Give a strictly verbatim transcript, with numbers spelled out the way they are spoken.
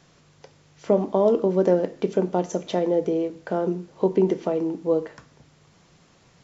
from all over the different parts of China. They come hoping to find work.